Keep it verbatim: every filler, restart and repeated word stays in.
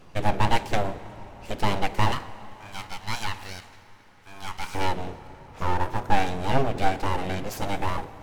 ɓeɗo mbaɗake hitande kala ñande nayi avril ñande hen hawrata koye ñalngu jewtare leydi Sénégal